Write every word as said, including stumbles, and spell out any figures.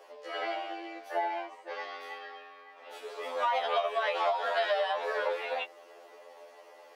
Quite a lot of like older